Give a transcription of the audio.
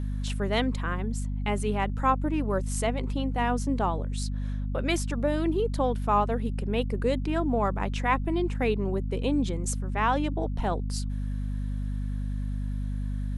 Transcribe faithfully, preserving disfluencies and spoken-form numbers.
for them times, as he had property worth seventeen thousand dollars. But Mister Boone, he told father he could make a good deal more by trappin' and tradin' with the Injuns for valuable pelts.